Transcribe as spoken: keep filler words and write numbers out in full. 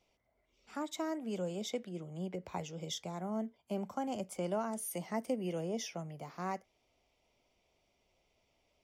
هرچند ویرایش بیرونی به پژوهشگران امکان اطلاع از صحت ویرایش را می‌دهد،